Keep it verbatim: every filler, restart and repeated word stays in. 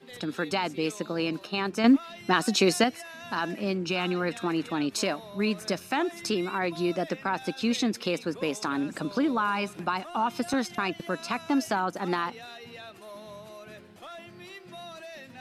him for dead, basically, in Canton, Massachusetts, um, in January of twenty twenty-two. Reed's defense team argued that the prosecution's case was based on complete lies by officers trying to protect themselves, and that